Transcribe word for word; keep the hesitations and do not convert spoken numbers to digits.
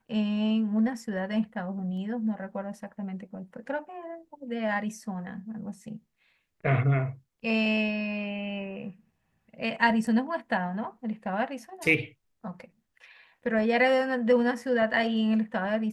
en una ciudad de Estados Unidos, no recuerdo exactamente cuál fue, creo que era de Arizona, algo así. Ajá. Eh, eh, Arizona es un estado, ¿no? El estado de Arizona. Sí. Ok. Pero ella era de una, de una ciudad ahí en el estado de